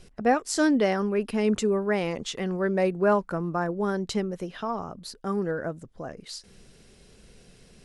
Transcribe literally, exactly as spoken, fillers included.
About sundown, we came to a ranch and were made welcome by one Timothy Hobbs, owner of the place.